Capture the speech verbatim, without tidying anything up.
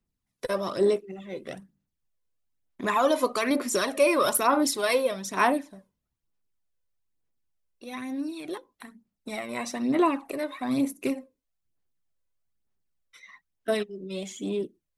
طب هقول لك على حاجة. بحاول افكرلك في سؤال كده يبقى صعب شوية، مش عارفة. يعني لا، يعني عشان نلعب كده بحماس كده. طيب ماشي.